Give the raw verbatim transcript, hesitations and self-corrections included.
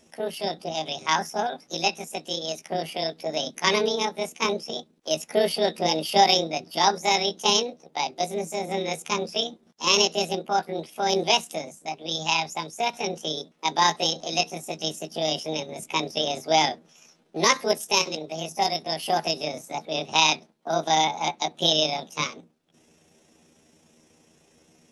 crucial to every household. Electricity is crucial to the economy of this country. It's crucial to ensuring that jobs are retained by businesses in this country. And it is important for investors that we have some certainty about the electricity situation in this country as well, notwithstanding the historical shortages that we've had over a, a period of time.